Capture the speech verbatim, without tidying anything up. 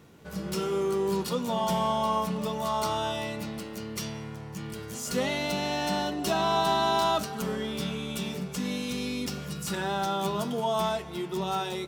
Move along the line. Stand up, breathe deep. Tell them what you'd like.